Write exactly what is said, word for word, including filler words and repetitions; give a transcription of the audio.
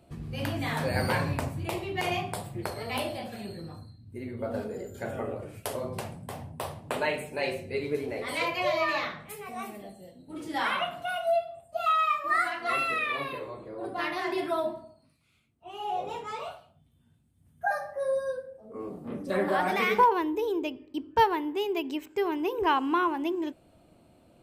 தெரியுதா ஆமா திருப்பி பாரு கை கட் பண்ணி விட்டுமா திருப்பி பார்த்தது கட் பண்ணலாம் okay nice nice very very nice நல்லா இருக்கா இல்லையா புடிச்சதா ஓகே ஓகே ஓகே பாடா தி ரோப் ஏ பாரு குக்கு இப்போ வந்து இந்த இப்போ வந்து இந்த gift வந்து எங்க அம்மா வந்து எங்களுக்கு